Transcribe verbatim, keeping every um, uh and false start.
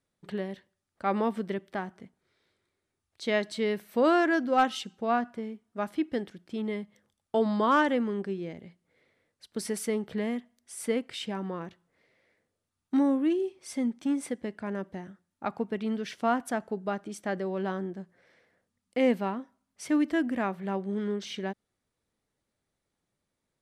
Claire, că am avut dreptate. Ceea ce, fără doar și poate, va fi pentru tine o mare mângâiere, spuse Saint Clair sec și amar. Maurice se întinse pe canapea, acoperindu-și fața cu batista de Olandă. Eva se uită grav la unul și la